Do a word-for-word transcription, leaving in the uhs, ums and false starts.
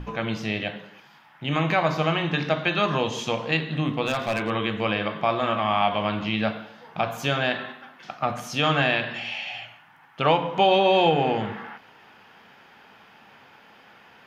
porca miseria. Gli mancava solamente il tappeto rosso e lui poteva fare quello che voleva. Palla a Babangida, azione azione troppo